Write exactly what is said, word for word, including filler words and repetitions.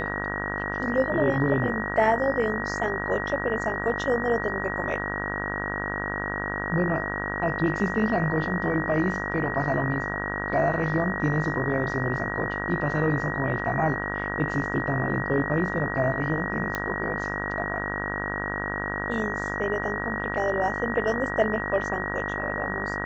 Y luego me habían bueno. comentado de un sancocho, pero el sancocho, ¿dónde lo tengo que comer? Bueno, aquí existe el sancocho en todo el país, pero pasa lo mismo. Cada región tiene su propia versión del sancocho. Y pasa lo mismo con el tamal. Existe el tamal en todo el país, pero cada región tiene su propia versión del tamal. En serio, tan complicado lo hacen. ¿Pero dónde está el mejor sancocho? A ver, vamos